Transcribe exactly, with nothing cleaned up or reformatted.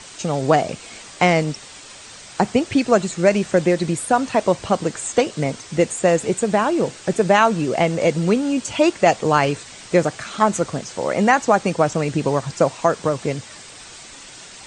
way. And I think people are just ready for there to be some type of public statement that says it's a value. It's a value. And, and when you take that life, there's a consequence for it. And that's why I think why so many people were so heartbroken